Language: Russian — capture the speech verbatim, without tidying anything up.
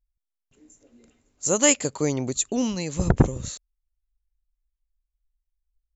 задай какой нибудь умный вопрос